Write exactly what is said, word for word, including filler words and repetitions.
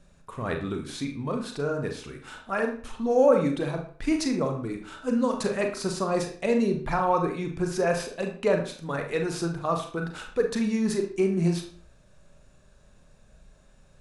cried Lucy most earnestly. "I implore you to have pity on me, and not to exercise any power that you possess against my innocent husband, but to use it in his..."